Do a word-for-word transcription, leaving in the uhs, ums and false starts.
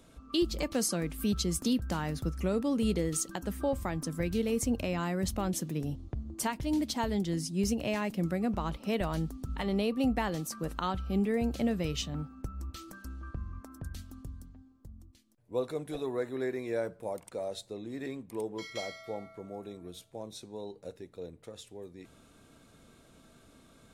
Each episode features deep dives with global leaders at the forefront of regulating A I responsibly, tackling the challenges using A I can bring about head-on and enabling balance without hindering innovation. Welcome to the Regulating A I podcast, the leading global platform promoting responsible, ethical, and trustworthy